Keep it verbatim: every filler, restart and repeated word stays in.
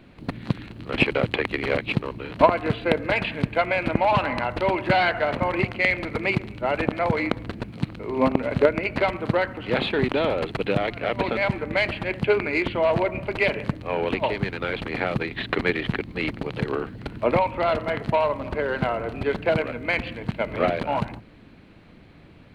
Or should I take any action on that? Oh, I just said mention it. Come in the morning. I told Jack I thought he came to the meetings. I didn't know he... Doesn't he come to breakfast? Yes, sir, he does. But I, I told him to mention it to me so I wouldn't forget it. Oh, well, he oh. came in and asked me how these committees could meet when they were... Oh, don't try to make a parliamentarian out of him. Just tell him right. to mention it to me right. this morning.